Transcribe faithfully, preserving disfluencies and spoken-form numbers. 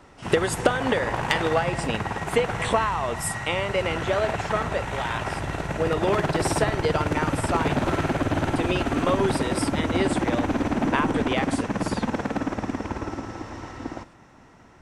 There was thunder and lightning, thick clouds, and an angelic trumpet blast when the Lord descended on Mount Sinai to meet Moses and Israel after the Exodus.